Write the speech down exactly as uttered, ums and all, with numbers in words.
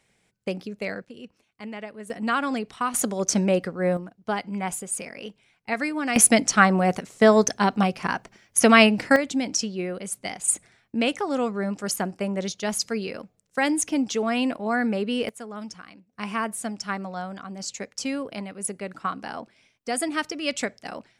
thank you, therapy, and that it was not only possible to make room, but necessary. Everyone I spent time with filled up my cup. So my encouragement to you is this: make a little room for something that is just for you. Friends can join, or maybe it's alone time. I had some time alone on this trip too, and it was a good combo. Doesn't have to be a trip though.